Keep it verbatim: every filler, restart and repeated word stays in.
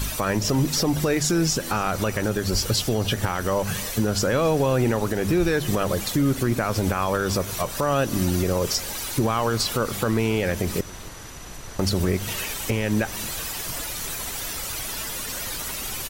find some some places. Uh, like I know there's a, a school in Chicago, and they'll say, oh, well, you know, we're going to do this. We want like two, three thousand dollars up up front, and you know, it's two hours for, from me, and I think they once a week, and